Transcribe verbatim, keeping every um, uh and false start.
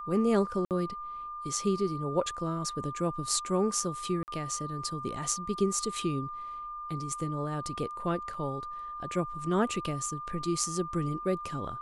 When the alkaloid is heated in a watch glass with a drop of strong sulfuric acid until the acid begins to fume and is then allowed to get quite cold, a drop of nitric acid produces a brilliant red colour.